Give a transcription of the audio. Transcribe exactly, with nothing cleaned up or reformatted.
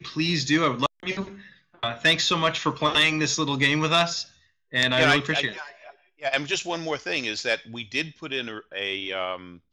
please do. I would love you. Uh, thanks so much for playing this little game with us, and I yeah, really I, appreciate I, it. I, yeah, and just one more thing is that we did put in a, a um,